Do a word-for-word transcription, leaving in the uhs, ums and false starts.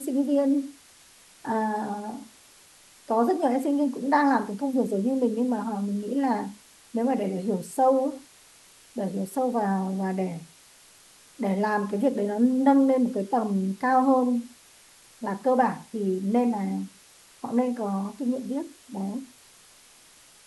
sinh viên à, có rất nhiều em sinh viên cũng đang làm cái công việc giống như mình, nhưng mà họ mình nghĩ là nếu mà để, để hiểu sâu để hiểu sâu vào và để để làm cái việc đấy nó nâng lên một cái tầm cao hơn là cơ bản thì nên là họ nên có kinh nghiệm viết đấy.